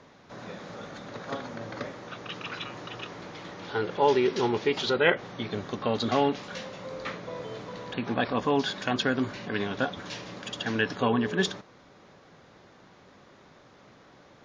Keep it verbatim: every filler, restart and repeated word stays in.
And all the normal features are there. You can put calls on hold, take them back off hold, transfer them, everything like that. Just terminate the call when you're finished.